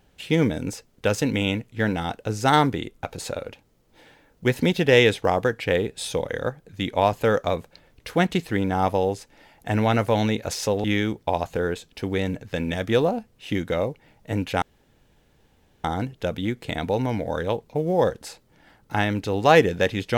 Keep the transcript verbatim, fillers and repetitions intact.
humans doesn't mean you're not a zombie episode. With me today is Robert J. Sawyer, the author of twenty-three novels and one of only a select few authors to win the Nebula, Hugo, and John W. Campbell Memorial Awards. I am delighted that he's joined